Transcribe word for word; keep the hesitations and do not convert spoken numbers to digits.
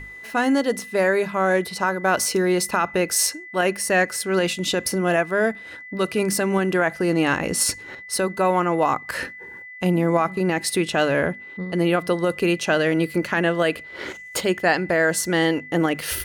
I find that it's very hard to talk about serious topics like sex, relationships, and whatever, looking someone directly in the eyes. So go on a walk and you're walking next to each other, mm-hmm. and then you don't have to look at each other, and you can kind of like take that embarrassment and like f-